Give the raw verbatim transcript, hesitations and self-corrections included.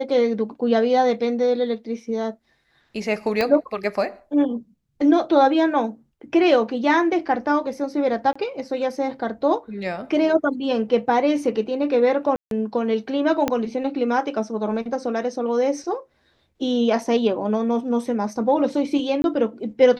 que, tu- cuya vida depende de la electricidad. ¿Y se descubrió Pero, por qué fue? mm, no, todavía no. Creo que ya han descartado que sea un ciberataque, eso ya se descartó. Ya. Creo también que parece que tiene que ver con, con el clima, con condiciones climáticas o tormentas solares o algo de eso. Y hasta ahí llego, no, no, no sé más. Tampoco lo estoy siguiendo, pero, pero